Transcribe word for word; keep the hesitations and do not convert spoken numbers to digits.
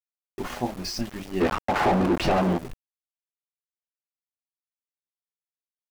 aux formes singulières en forme de pyramide.